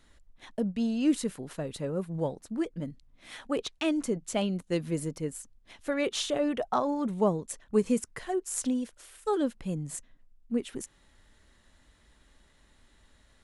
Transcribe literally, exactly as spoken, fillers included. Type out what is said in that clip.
A beautiful photo of Walt Whitman, which entertained the visitors, for it showed old Walt with his coat sleeve full of pins, which was